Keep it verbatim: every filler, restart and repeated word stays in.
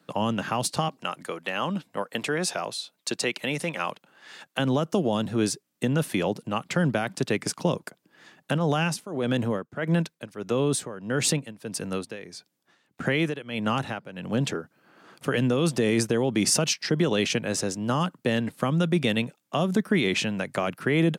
on the housetop not go down, nor enter his house, to take anything out, and let the one who is in the field not turn back to take his cloak. And alas for women who are pregnant, and for those who are nursing infants in those days. Pray that it may not happen in winter. For in those days there will be such tribulation as has not been from the beginning of the creation that God created